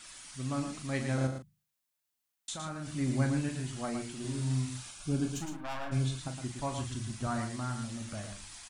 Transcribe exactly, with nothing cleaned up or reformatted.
The monk made no silently wended his way to the room where the two lions had deposited the dying man on the bed.